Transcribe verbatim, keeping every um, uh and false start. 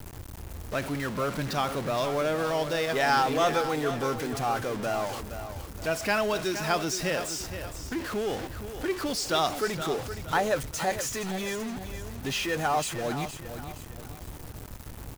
Like when you're burping Taco Bell or whatever all day after Yeah, I love it when you're burping Taco Bell. That's kind of what this, how this hits. Pretty cool. Pretty cool stuff. Pretty cool. I have texted you the shit house while you...